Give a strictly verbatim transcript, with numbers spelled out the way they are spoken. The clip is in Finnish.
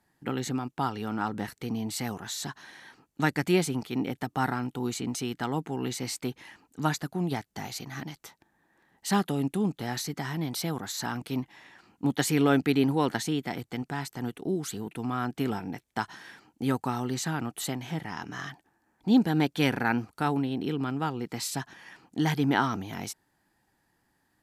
mahdollisimman paljon Albertinin seurassa, vaikka tiesinkin, että parantuisin siitä lopullisesti vasta kun jättäisin hänet. Saatoin tuntea sitä hänen seurassaankin, mutta silloin pidin huolta siitä, etten päästänyt uusiutumaan tilannetta, joka oli saanut sen heräämään. Niinpä me kerran, kauniin ilman vallitessa, lähdimme aamiaisiin.